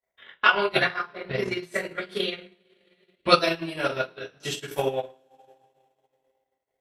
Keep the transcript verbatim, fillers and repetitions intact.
That wasn't going to happen because he'd sent Ricky in. But then, you know, that, that just before